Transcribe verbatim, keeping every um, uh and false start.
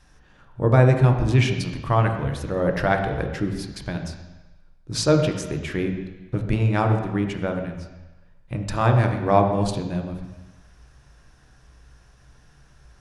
or by the compositions of the chroniclers that are attractive at truth's expense, the subjects they treat of being out of the reach of evidence, and time having robbed most of them of